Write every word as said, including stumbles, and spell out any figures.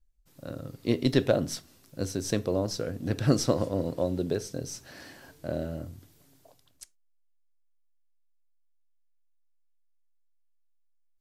Uh, it, it depends. That's a simple answer. It depends on, on, on the business. Uh,